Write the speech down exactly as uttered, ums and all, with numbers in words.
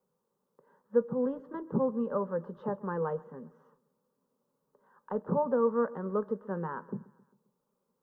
The policeman pulled me over to check my license. I pulled over and looked at the map.